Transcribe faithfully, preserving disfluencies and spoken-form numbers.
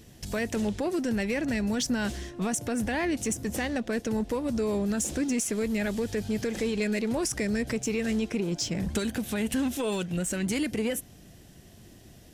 По этому поводу, наверное, можно вас поздравить. И специально по этому поводу у нас в студии сегодня работает не только Елена Римовская, но и Катерина Некречия. Только по этому поводу, на самом деле. Привет.